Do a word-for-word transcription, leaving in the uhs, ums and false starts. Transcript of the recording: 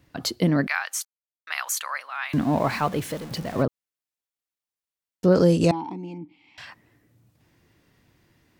in regards to the male storyline or how they fit into that relationship. Absolutely, yeah. I mean,